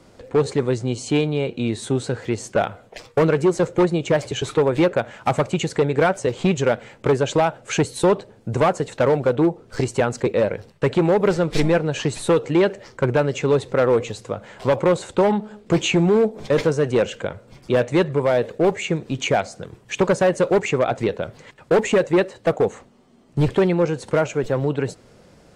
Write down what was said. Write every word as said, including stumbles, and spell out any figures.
после вознесения Иисуса Христа. Он родился в поздней части шестого века, а фактическая миграция, хиджра, произошла в шестьсот двадцать втором году христианской эры. Таким образом, примерно шестьсот лет, когда началось пророчество. Вопрос в том, почему эта задержка? И ответ бывает общим и частным. Что касается общего ответа. Общий ответ таков. Никто не может спрашивать о мудрости